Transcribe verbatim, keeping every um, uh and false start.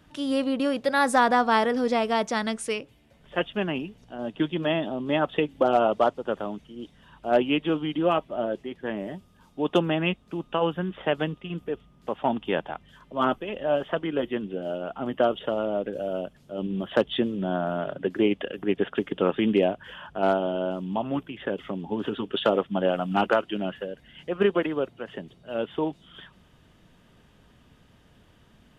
कि ये वीडियो इतना ज़्यादा वायरल हो जाएगा अचानक से? सच में नहीं, आ, क्योंकि मैं मैं आपसे एक बा, बात बताता हूँ कि आ, ये जो वीडियो आप आ, देख रहे हैं वो तो मैंने दो हज़ार सत्रह पे परफॉर्म किया था। वहाँ पे आ, सभी legends, Amitabh sir, Sachin the great greatest cricketer of India, Mammootty sir from who is a superstar of Malayalam, Nagarjuna sir, everybody were present. So